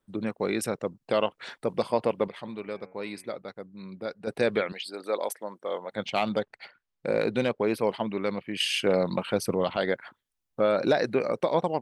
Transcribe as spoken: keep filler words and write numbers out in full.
الدنيا كويسه. طب تعرف، طب ده خطر، ده الحمد لله ده كويس، لا ده كان ده, ده تابع مش زلزال اصلا، انت ما كانش عندك. آه، الدنيا كويسه والحمد لله ما فيش آه، مخاسر ولا حاجه. فلا الد- اه طبعا